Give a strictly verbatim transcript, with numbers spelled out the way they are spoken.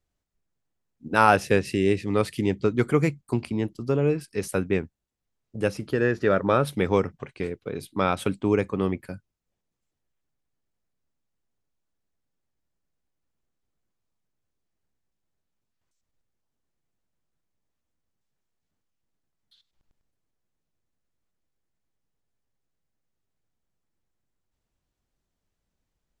Nada, sí, sí, es unos quinientos. Yo creo que con quinientos dólares estás bien. Ya si quieres llevar más, mejor, porque pues más soltura económica.